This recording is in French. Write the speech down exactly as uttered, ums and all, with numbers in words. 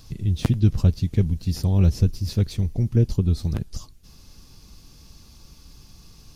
une suite de pratiques aboutissant à la satisfaction complète de son être.